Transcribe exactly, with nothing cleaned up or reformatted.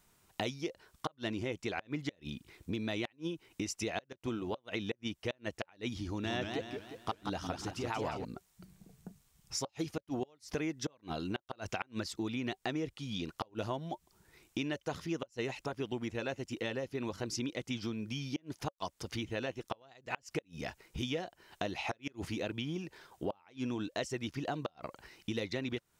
أي قبل نهاية العام الجاري، مما يعني استعادة الوضع الذي كانت عليه هناك قبل خمسة أعوام. صحيفة وول ستريت جورنال نقلت عن مسؤولين أمريكيين قولهم إن التخفيض سيحتفظ بثلاثة آلاف وخمسمائة جندي فقط في ثلاث قواعد عسكرية هي الحرير في أربيل وعين الأسد في الأنبار، إلى جانب